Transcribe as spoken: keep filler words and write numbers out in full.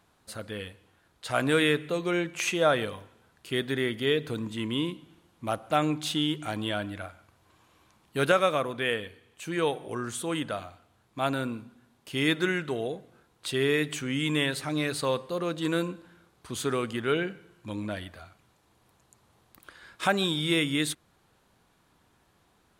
사대 자녀의 떡을 취하여 개들에게 던짐이 마땅치 아니하니라. 여자가 가로되 주여 옳소이다. 마는 개들도 제 주인의 상에서 떨어지는 부스러기를 먹나이다. 하니 이에 예수